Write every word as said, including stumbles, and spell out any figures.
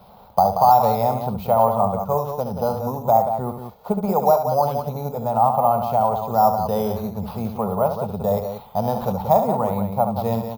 By five a.m., some showers on the coast, then it does move back through. Could be a wet morning commute and then off and on showers throughout the day, as you can see for the rest of the day. And then some heavy rain comes in